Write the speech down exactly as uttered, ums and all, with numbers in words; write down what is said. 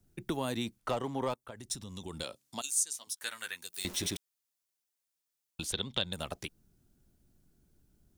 ഇട്ടുവാരി കറുമുറ കടിച്ചു നിന്നുകൊണ്ട് മത്സ്യ സംസ്കരണ രംഗത്തെ മത്സരം തന്നെ നടത്തി.